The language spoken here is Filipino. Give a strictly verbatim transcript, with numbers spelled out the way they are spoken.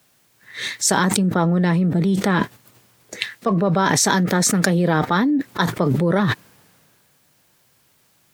Sa ating pangunahing balita, pagbaba sa antas ng kahirapan at pagbura.